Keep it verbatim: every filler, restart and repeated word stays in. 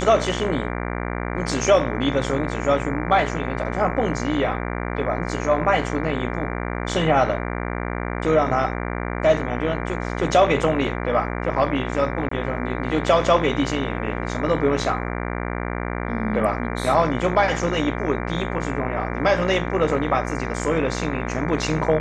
知道其实你你只需要努力的时候，你只需要去迈出你的脚，就像蹦极一样，对吧？你只需要迈出那一步，剩下的就让它该怎么样就让就就交给重力，对吧？就好比叫蹦极的时候，你你就交交给地心引力，你什么都不用想，对吧？然后你就迈出那一步，第一步是重要。你迈出那一步的时候，你把自己的所有的心灵全部清空。